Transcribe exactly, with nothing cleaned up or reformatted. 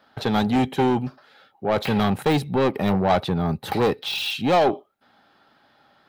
watching on YouTube, watching on Facebook, and watching on Twitch. Yo!